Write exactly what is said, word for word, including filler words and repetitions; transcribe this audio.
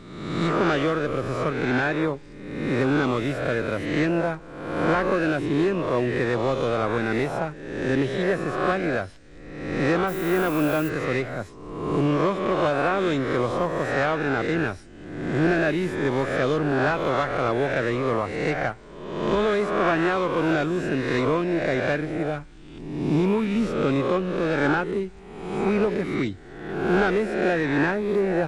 hijo mayor de profesor primario y de una modista de trastienda, flaco de nacimiento aunque devoto de la buena mesa, de mejillas escuálidas y de más bien abundantes orejas, con un rostro cuadrado en que los ojos se abren apenas, y una nariz de boxeador mulato baja la boca de ídolo azteca, todo esto bañado por una luz entre irónica y pérfida, ni muy listo ni tonto de remate, fui lo que fui, una mezcla de vinagre y de